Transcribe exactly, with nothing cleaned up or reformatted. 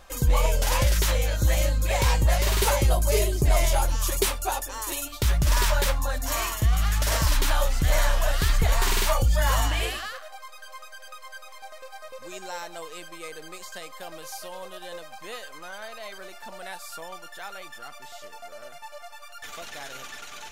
We live, no N B A, the mixtape coming sooner than a bit, man. It ain't really coming that soon, but y'all ain't dropping shit, bro. Fuck out of here.